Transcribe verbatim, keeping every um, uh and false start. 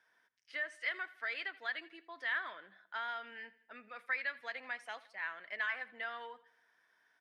Just am afraid of letting people down. Um, I'm afraid of letting myself down, and I have no